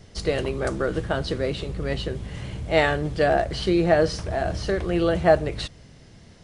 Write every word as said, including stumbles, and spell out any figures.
Standing member of the Conservation Commission, and uh, she has uh, certainly had an extreme